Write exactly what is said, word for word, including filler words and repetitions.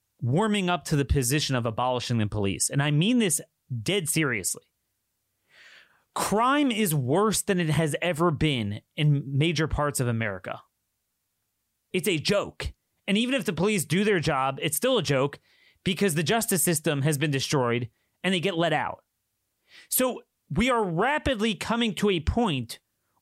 warming up to the position of abolishing the police. And I mean this dead seriously. Crime is worse than it has ever been in major parts of America. It's a joke. And even if the police do their job, it's still a joke because the justice system has been destroyed and they get let out. So we are rapidly coming to a point